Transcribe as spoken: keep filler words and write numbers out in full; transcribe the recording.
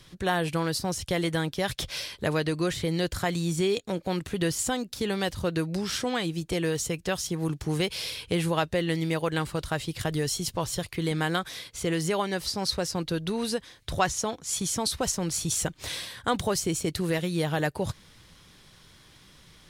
plage dans le sens Calais-Dunkerque. La voie de gauche est neutralisée. On compte plus de cinq kilomètres de bouchons. À éviter le secteur si vous le pouvez. Et je vous rappelle le numéro de l'infotrafic Radio six pour circuler malin. C'est le zéro neuf cent soixante-douze trois cents six cent soixante-six. Un procès s'est ouvert hier à la cour